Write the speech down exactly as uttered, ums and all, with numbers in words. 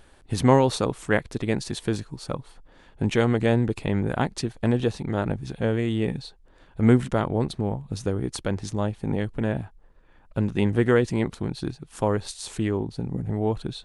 His moral self reacted against his physical self, and Joam again became the active, energetic man of his earlier years, and moved about once more as though he had spent his life in the open air, under the invigorating influences of forests, fields, and running waters.